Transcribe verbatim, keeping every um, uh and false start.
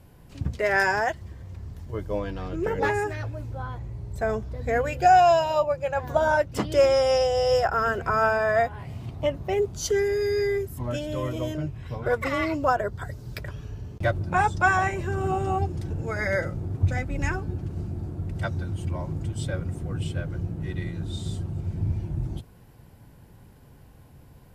Dad. We're going on a journey. Last night we bought. So here we go. We're gonna vlog today on our adventures in Ravine Water Park. Bye bye home. We're driving out. Captain's Log two seven four seven. It is